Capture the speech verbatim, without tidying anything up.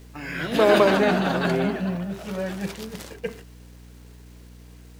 Mamanya.